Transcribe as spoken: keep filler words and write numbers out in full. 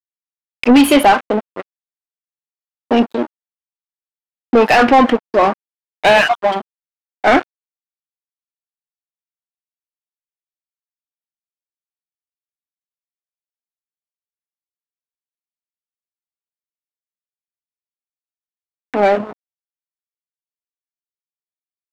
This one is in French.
Oui, c'est ça. Ok. Donc un point pour toi. Euh, un point. Hein? Ouais.